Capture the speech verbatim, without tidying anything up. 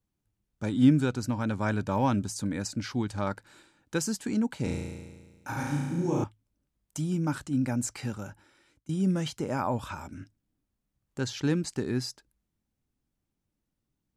Bei ihm wird es noch eine Weile dauern bis zum ersten Schultag. Das ist für ihn okay. Aber die Uhr, die macht ihn ganz kirre. Die möchte er auch haben. Das Schlimmste ist,